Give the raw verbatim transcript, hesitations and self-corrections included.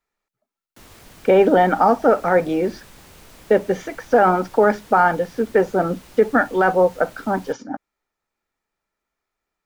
Galen also argues that the six zones correspond to Sufism's different levels of consciousness.